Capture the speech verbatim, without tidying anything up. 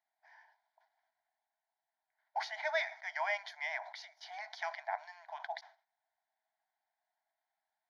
혹시 해외 여행 중에 혹시 제일 기억에 남는 곳 혹시